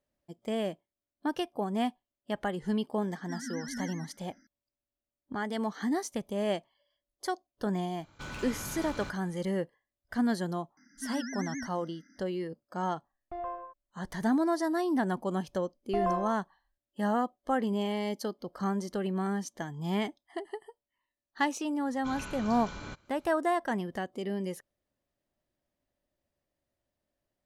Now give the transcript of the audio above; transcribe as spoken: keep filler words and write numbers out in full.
て、まあ結構ね、やっぱり踏み込んだ話をしたりもして。まあでも話してて、ちょっとね、うっすらと感じる彼女の最高な香りというか、あ、ただものじゃないんだな、この人っていうのは、やっぱりね、ちょっと感じ取りましたね。配信にお邪魔しても、だいたい穏やかに歌ってるんです。